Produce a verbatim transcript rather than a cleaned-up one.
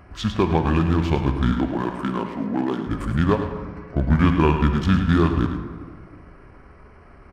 Existen madrileños han decidido poner fin a su huelga indefinida, concluyendo tras dieciséis días de